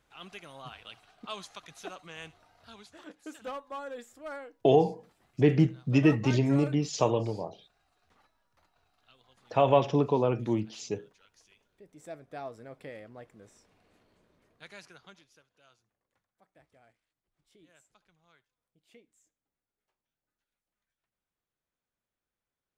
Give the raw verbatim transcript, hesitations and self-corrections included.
I'm thinking a lie. Like, I was fucking set up, man. I was fucking set up. It's not mine, I swear. O ve bir, bir de dilimli bir salamı var. Kahvaltılık olarak bu ikisi. fifty-seven thousand. Okay, I'm liking this. That guy's got one hundred seven thousand. Fuck that guy. He cheats. Yeah, fuck him hard. He cheats.